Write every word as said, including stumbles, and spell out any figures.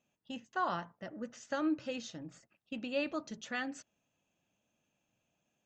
He thought that with some patience he'd be able to transform